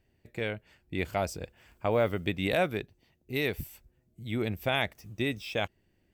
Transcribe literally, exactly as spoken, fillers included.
However, b'di'evid, if you in fact did shach